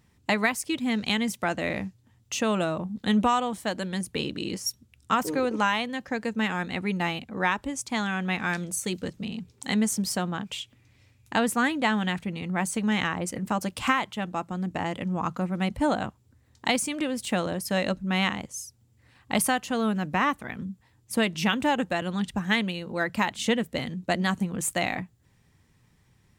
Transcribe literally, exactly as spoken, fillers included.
I rescued him and his brother, Cholo, and bottle-fed them as babies. Oscar would lie in the crook of my arm every night, wrap his tail around my arm, and sleep with me. I miss him so much. I was lying down one afternoon, resting my eyes, and felt a cat jump up on the bed and walk over my pillow. I assumed it was Cholo, so I opened my eyes. I saw Cholo in the bathroom, so I jumped out of bed and looked behind me where a cat should have been, but nothing was there.